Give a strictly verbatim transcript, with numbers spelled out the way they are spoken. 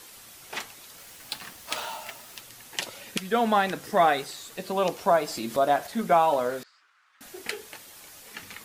If you don't mind the price, it's a little pricey, but at two dollars,